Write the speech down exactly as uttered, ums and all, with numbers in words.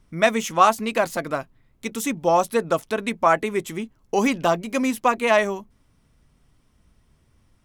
ਮੈਂ ਵਿਸ਼ਵਾਸ ਨਹੀਂ ਕਰ ਸਕਦਾ ਕਿ ਤੁਸੀਂ ਬੌਸ ਦੇ ਦਫ਼ਤਰ ਦੀ ਪਾਰਟੀ ਵਿੱਚ ਵੀ ਉਹੀ ਦਾਗ਼ੀ ਕਮੀਜ਼ ਪਾ ਕੇ ਆਏ ਹੋ।